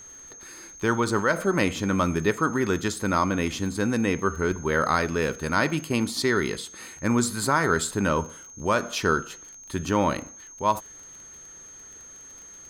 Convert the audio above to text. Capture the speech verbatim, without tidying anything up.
There was a reformation among the different religious denominations in the neighborhood where I lived, and I became serious and was desirous to know what church to join. While